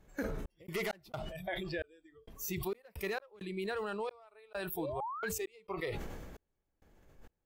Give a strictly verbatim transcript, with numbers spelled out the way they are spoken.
¿En qué cancha? En la cancha de Atlético. Si pudieras crear o eliminar una nueva regla del fútbol, ¿cuál sería y por qué?